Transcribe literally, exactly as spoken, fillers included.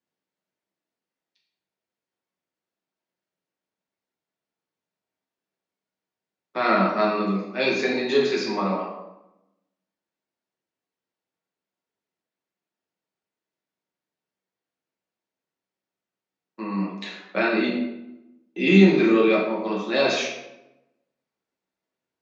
Ha, anladım. Evet, senin ince bir sesin var ama. Hmm. Ben iyi, iyiyimdir rol yapma konusunda. Ya